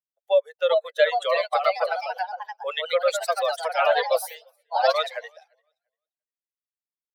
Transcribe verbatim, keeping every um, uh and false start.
କୂପ ଭିତରକୁ ଯାଇ ଜଳପାନ କଲା ଓ ନିକଟସ୍ଥ ଗଛ ଡାଳରେ ବସି ବର ଝାଡ଼ିଲା।